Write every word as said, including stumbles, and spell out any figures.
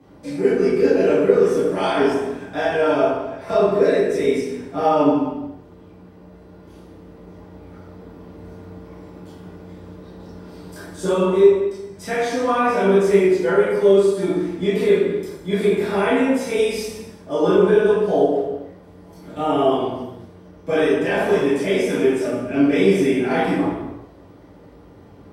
Really good. I'm really surprised at uh, how good it tastes. Um, so it, texture-wise, I would say it's very close to, you can, you can kind of taste a little bit of the pulp, um, but it definitely, the taste of it's amazing. I can